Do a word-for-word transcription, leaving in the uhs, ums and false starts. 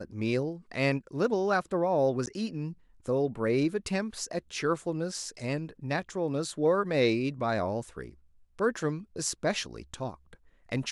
meal, and little, after all, was eaten, though brave attempts at cheerfulness and naturalness were made by all three. Bertram especially talked, and